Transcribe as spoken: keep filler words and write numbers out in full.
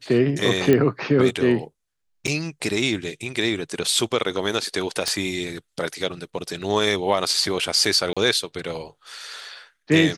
Ok, ok, Eh, ok, ok. pero increíble, increíble. Te lo súper recomiendo si te gusta así eh, practicar un deporte nuevo. Bueno, no sé si vos ya haces algo de eso, pero Sí, eh,